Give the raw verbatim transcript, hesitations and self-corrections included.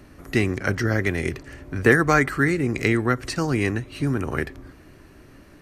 a Dragonade, thereby creating a reptilian humanoid.